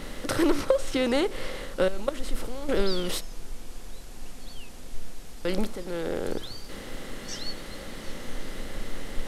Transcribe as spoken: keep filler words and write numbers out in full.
Très mentionné. Euh, moi je suis franc. Euh, limite elle me...